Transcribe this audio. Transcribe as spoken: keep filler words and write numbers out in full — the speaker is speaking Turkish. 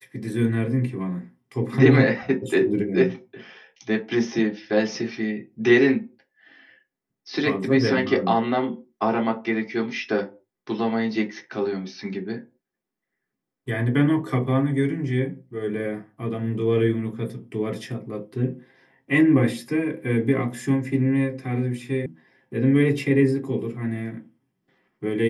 Bir dizi önerdin ki bana. Değil Toparlan mi? De, söndürün de- yani. depresif, felsefi, derin. Sürekli bir Fazla derin sanki abi. anlam aramak gerekiyormuş da bulamayınca eksik kalıyormuşsun gibi. Yani ben o kapağını görünce böyle adamın duvara yumruk atıp duvarı çatlattı. En başta e, bir aksiyon filmi tarzı bir şey dedim, böyle çerezlik olur. Hani böyle